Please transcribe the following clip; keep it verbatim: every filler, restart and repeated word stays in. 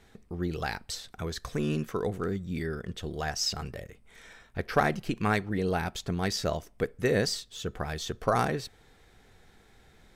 relapse. I was clean for over a year until last Sunday. I tried to keep my relapse to myself, but this, surprise, surprise,